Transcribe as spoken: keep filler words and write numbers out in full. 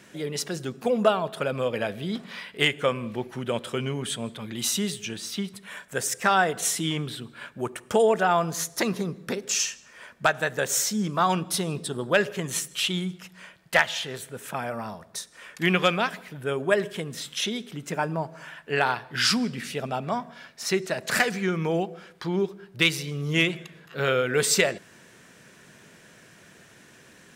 Il y a une espèce de combat entre la mort et la vie, et comme beaucoup d'entre nous sont anglicistes, je cite, « The sky, it seems, would pour down stinking pitch, but that the sea mounting to the Welkin's cheek dashes the fire out. » Une remarque, « the Welkin's cheek », littéralement la joue du firmament, c'est un très vieux mot pour désigner euh, le ciel.